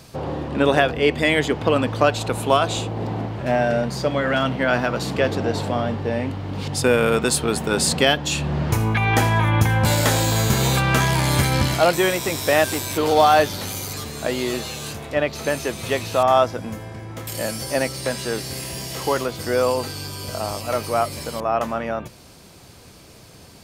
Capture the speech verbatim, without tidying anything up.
And it'll have ape hangers. You'll pull in the clutch to flush. And somewhere around here I have a sketch of this fine thing. So this was the sketch. I don't do anything fancy tool-wise. I use inexpensive jigsaws and, and inexpensive cordless drills. Uh, I don't go out and spend a lot of money on